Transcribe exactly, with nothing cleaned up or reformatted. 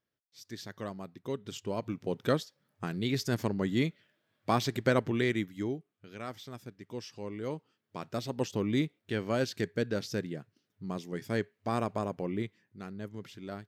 Στις ακροαματικότητες του Apple Podcast, ανοίγεις την εφαρμογή, πας εκεί πέρα που λέει review, γράφεις ένα θετικό σχόλιο, πατάς αποστολή και βάζεις και πέντε αστέρια. Μας βοηθάει πάρα πάρα πολύ να ανέβουμε ψηλά